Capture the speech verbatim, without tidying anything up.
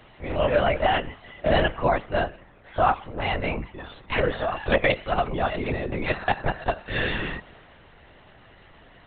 a little bit like that. And then, of course, the soft landing. Yes, very soft. Very soft, yucky landing.